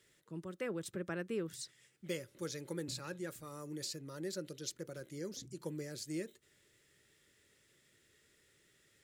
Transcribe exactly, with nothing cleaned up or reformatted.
Com porteu els preparatius? Bé, doncs hem començat ja fa unes setmanes amb tots els preparatius i com bé has dit,